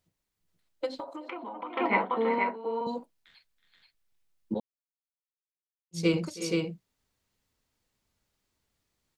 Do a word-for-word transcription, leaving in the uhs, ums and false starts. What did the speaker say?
그래서 그렇게 먹어도 되고 되고 뭐 그치, 그치.